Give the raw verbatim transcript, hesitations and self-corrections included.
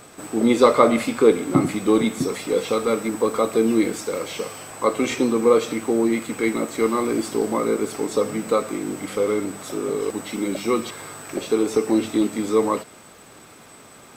cu miza calificării. Ne-am fi dorit să fie așa, dar din păcate nu este așa. Atunci când îmbraci tricoul echipei naționale, este o mare responsabilitate, indiferent cu cine joci, deci trebuie să conștientizăm